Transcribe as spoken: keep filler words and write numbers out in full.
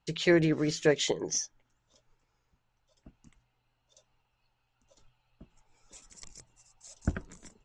security restrictions.